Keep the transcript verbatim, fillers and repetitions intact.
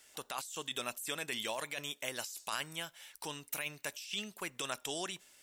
Il tasso di donazione degli organi è la Spagna, con trentacinque donatori